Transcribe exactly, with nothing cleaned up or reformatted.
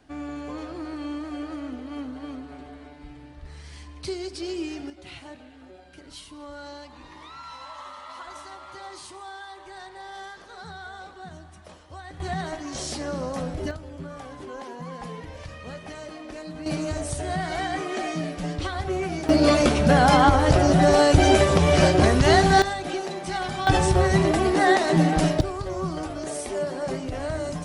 تجي متحرك أشواق حسبت أشواق أنا غابت ودار الشوق دوما فات ودار قلبي يسالي حنين لك بعد بالي أنا ما كنت أحس من قلبي